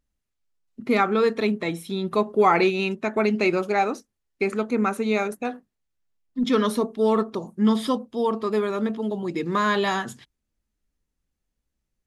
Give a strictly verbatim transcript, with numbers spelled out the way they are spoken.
Te hablo de treinta y cinco, cuarenta, cuarenta y dos grados, que es lo que más he llegado a estar. Yo no soporto, no soporto, de verdad me pongo muy de malas.